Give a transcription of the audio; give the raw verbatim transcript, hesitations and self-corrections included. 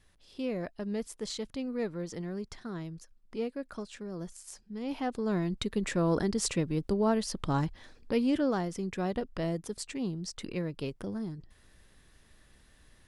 Here, amidst the shifting rivers in early times, the agriculturalists may have learned to control and distribute the water supply by utilizing dried-up beds of streams to irrigate the land.